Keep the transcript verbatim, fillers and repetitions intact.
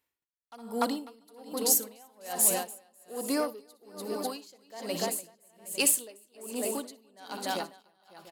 ਅੰਗੂਰੀ ਨੇ ਜੋ ਕੁਝ ਸੁਣਿਆ ਹੋਇਆ ਸੀ ਉਹਦੇ ਵਿੱਚ ਕੋਈ ਸ਼ੰਕਾ ਨਹੀਂ ਸੀ, ਇਸ ਲਈ ਉਹਨੇ ਕੁਝ ਵੀ ਨਾ ਆਖਿਆ।